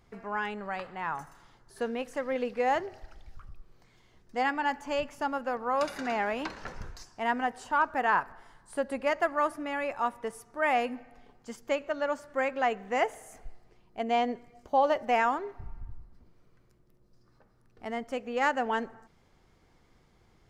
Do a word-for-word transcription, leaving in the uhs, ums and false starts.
brine right now. So mix it really good. Then I'm gonna take some of the rosemary and I'm gonna chop it up. So to get the rosemary off the sprig, just take the little sprig like this and then pull it down. And then take the other one